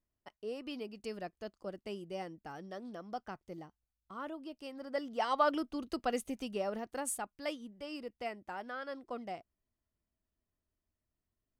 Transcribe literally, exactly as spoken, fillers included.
A-B negative ರಕ್ತದ್ ಕೊರತೆ ಇದೆ ಅಂತ ನಂಗ್ ನಂಬಕ್ಕಾಗ್ತಿಲ್ಲ. ಆರೋಗ್ಯ ಕೇಂದ್ರದಲ್ ಯಾವಾಗ್ಲೂ ತುರ್ತು ಪರಿಸ್ಥಿತಿಗೆ ಅವ್ರ್ ಹತ್ರ ಸಪ್ಲೈ ಇದ್ದೇ ಇರುತ್ತೆ ಅಂತ ನಾನ್ ಅನ್ಕೊಂಡೆ.